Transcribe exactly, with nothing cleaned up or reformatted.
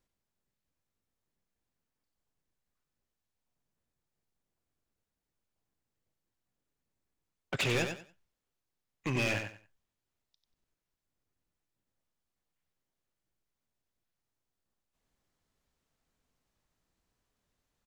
Okay. Nee.